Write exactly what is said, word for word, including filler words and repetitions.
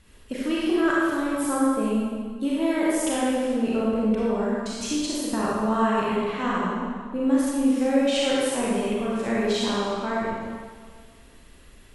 If we cannot find something, even starting from the open door, to teach us about why and how, we must be very short-sighted or very shallow-hearted.